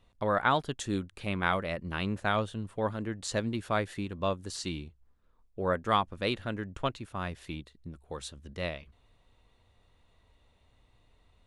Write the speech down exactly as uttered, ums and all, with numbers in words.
Our altitude came out at nine thousand four hundred seventy-five feet above the sea, or a drop of eight hundred twenty-five feet in the course of the day.